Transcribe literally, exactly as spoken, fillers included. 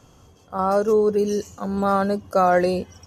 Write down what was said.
ஆரூரில் அம்மானுக் காளே.